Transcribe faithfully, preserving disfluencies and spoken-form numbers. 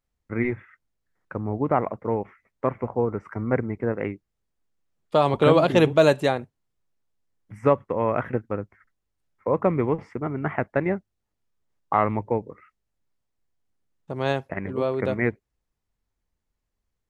الريف كان موجود على الأطراف، طرف خالص، كان مرمي كده بعيد. فاهمك، اللي هو وكان اخر بيبص. البلد يعني. بالظبط، اه، آخرة بلد. فهو كان بيبص بقى من الناحية التانية على المقابر. تمام، يعني حلو بص قوي ده. كمية